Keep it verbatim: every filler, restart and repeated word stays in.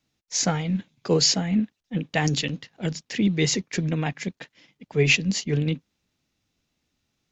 Sine, cosine, and tangent are the three basic trigonometric equations you'll need.